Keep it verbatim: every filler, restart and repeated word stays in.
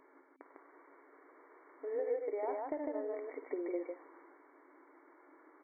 Вызовите реактор номер четыре.